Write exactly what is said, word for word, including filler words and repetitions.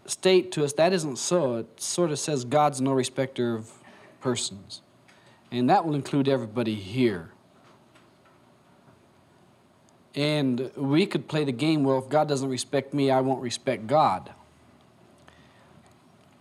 state to us that isn't so. It sort of says God's no respecter of persons. And that will include everybody here. And we could play the game, well, if God doesn't respect me, I won't respect God.